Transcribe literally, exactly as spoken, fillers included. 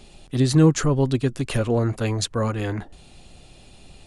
It is no trouble to get the kettle and things brought in.